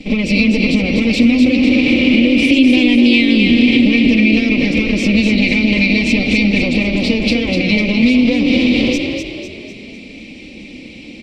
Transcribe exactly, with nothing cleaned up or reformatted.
Con la siguiente persona, ¿cuál es su nombre? Lucinda Damián. Cuenta el milagro que está recibido llegando a la iglesia Pentecostal Cosecha el día domingo.